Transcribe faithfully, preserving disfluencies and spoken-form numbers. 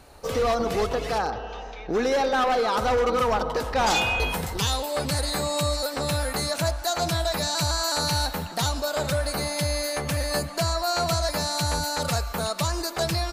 ಅವನು ಬೋಟಕ್ಕ ಉಳಿಯಲ್ಲ ಅವ ಯಾವ್ದ ಹುಡುಗರು ಹೊಡ್ತಕ್ಕ ನಾವು ಮೆರೆಯುವುದು ನೋಡಿ ಹತ್ತದ ನಡಗ ಡಾಂಬರ ರೋಡಿಗೆ ಬಿದ್ದವ ಹೊರಗ ರಕ್ತ ಬಂದ